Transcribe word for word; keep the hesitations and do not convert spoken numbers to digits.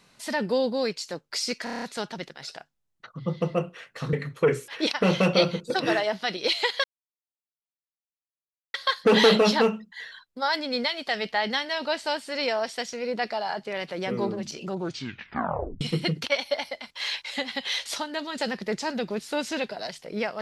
すらごーごーいちと串カツを食べてました。可愛くっぽいです。いや、え、そうかな、やっぱり。いや、もう兄に何食べたい何でもごちそうするよ。久しぶりだからって言われたら、いや、うごーごーいち、ん。ごーごーいち。って言って、そんなもんじゃなくて、ちゃんとごちそうするからして、いや、